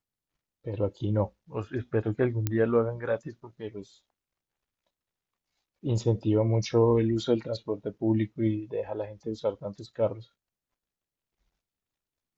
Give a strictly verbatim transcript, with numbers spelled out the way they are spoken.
pero aquí no. Os- espero que algún día lo hagan gratis porque pues incentiva mucho el uso del transporte público y deja a la gente usar tantos carros.